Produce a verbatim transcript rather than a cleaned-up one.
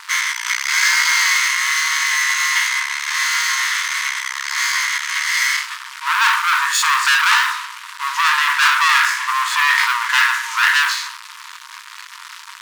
Something that we do need that is, you know, see some kind of